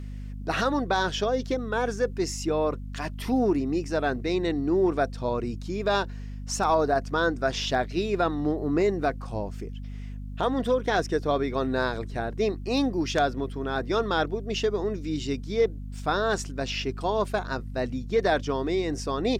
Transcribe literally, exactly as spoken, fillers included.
و همون بخش‌هایی که مرز بسیار قطوری میگذارن بین نور و تاریکی و سعادتمند و شقی و مؤمن و کافر. همونطور که از کتابیگان نقل کردیم، این گوشه از متون ادیان مربوط میشه به اون ویژگی فصل و شکاف اولیه در جامعه انسانی